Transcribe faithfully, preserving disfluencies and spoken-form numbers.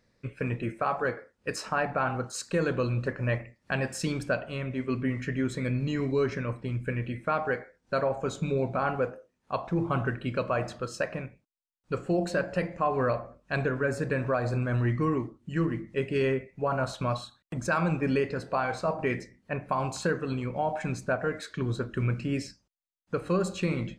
Infinity Fabric, its high-bandwidth scalable interconnect, and it seems that A M D will be introducing a new version of the Infinity Fabric that offers more bandwidth, up to one hundred gigabytes per second. The folks at Tech Power Up and the resident Ryzen memory guru, Yuri, aka Vanasmas, examined the latest BIOS updates and found several new options that are exclusive to Matiz. The first change